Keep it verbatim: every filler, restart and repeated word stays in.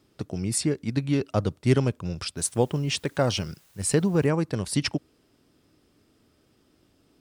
комисия и да ги адаптираме към обществото, ни ще кажем: не се доверявайте на всичко,